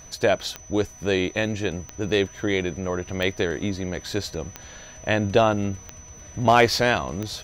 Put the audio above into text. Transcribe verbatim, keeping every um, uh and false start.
steps with the engine that they've created in order to make their EZ Mix system and done my sounds